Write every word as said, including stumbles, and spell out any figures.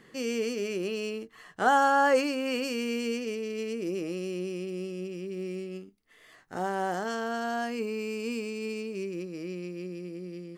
Ai, ai.